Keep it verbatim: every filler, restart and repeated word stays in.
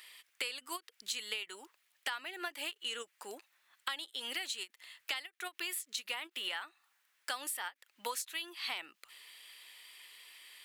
तेलुगूत जिल्लेडू, तामिळमध्ये इरुक्कू आणि इंग्रजीत Calotropis gigantea कंसात बोस्ट्रिंग हेम्प.